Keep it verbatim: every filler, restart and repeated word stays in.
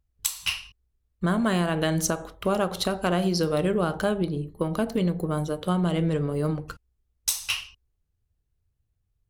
Maama yaraganisa kutwara kukyakara izooba ry'Orwakabiri kwonka twine kubanza twamara emirimo y'omuka.